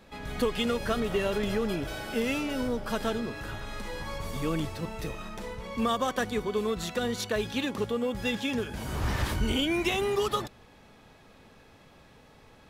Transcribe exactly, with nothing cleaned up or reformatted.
時の神である世に永遠を語るのか。世にとっては瞬きほどの時間しか生きることのできぬ人間ごとき